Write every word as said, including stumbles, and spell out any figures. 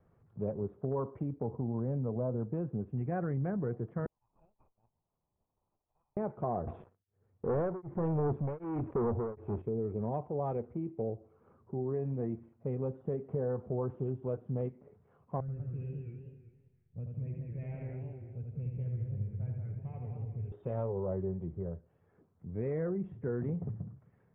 that was for people who were in the leather business. And you got to remember, at the turn, have cars. Everything was made for horses, so there's an awful lot of people who were in the, hey, let's take care of horses, let's make harnesses, let's make saddles, let's make everything. In fact, I probably put a saddle right into here. Very sturdy.